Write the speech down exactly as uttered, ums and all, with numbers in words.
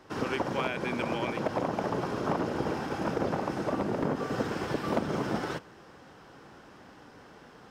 very quiet in the morning.